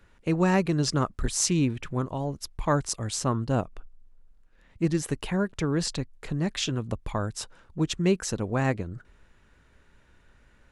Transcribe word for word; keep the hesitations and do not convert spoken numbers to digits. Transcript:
A wagon is not perceived when all its parts are summed up. It is the characteristic connection of the parts which makes it a wagon.